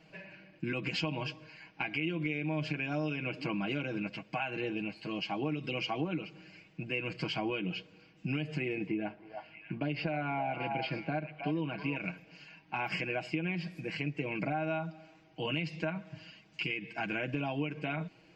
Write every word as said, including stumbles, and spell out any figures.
lo que somos, aquello que hemos heredado de nuestros mayores, de nuestros padres, de nuestros abuelos, de los abuelos, de nuestros abuelos, nuestra identidad. Vais a representar toda una tierra, a generaciones de gente honrada, honesta, que a través de la huerta